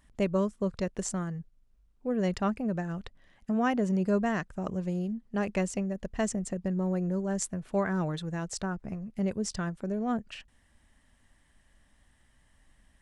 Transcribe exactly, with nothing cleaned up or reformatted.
They both looked at the sun. What are they talking about? And why doesn't he go back, thought Levine, not guessing that the peasants had been mowing no less than four hours without stopping, and it was time for their lunch.